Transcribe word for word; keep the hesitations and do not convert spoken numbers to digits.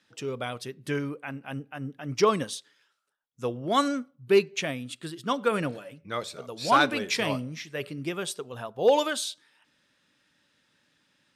to about it, do and and and, and join us. The one big change, because it's not going away, no, it's not. But the one Sadly, big change they can give us that will help all of us